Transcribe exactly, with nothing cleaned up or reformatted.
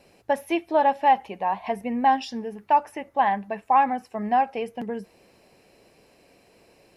Passiflora foetida has been mentioned as a toxic plant by farmers from northeastern Brazil.